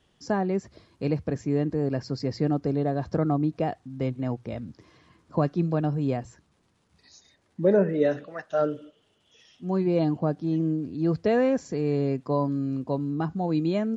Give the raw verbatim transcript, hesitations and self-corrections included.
González, él es presidente de la Asociación Hotelera Gastronómica de Neuquén. Joaquín, buenos días. Buenos días, ¿cómo están? Muy bien, Joaquín. ¿Y ustedes eh, con, con más movimiento